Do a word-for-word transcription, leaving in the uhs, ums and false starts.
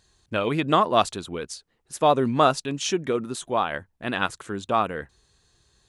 No, he had not lost his wits. His father must and should go to the squire and ask for his daughter.